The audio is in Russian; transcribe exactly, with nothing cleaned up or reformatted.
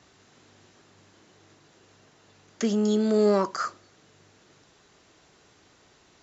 ты не мог